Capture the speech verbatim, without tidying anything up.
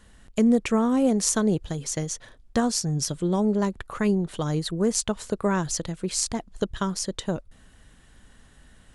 In the dry and sunny places, dozens of long-legged crane flies whizzed off the grass at every step the passer took.